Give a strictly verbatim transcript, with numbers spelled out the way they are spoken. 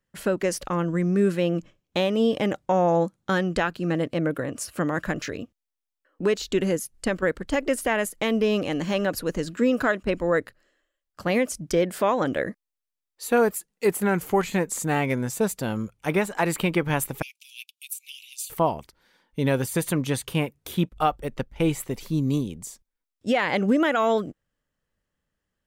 focused on removing any and all undocumented immigrants from our country, which, due to his temporary protected status ending and the hang-ups with his green card paperwork, Clarence did fall under. So it's it's an unfortunate snag in the system. I guess I just can't get past the fact that like, it's not his fault. You know, the system just can't keep up at the pace that he needs. Yeah, and we might all